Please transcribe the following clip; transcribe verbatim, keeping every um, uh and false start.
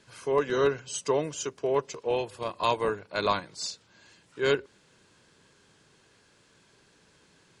for your strong support of uh, our alliance. Your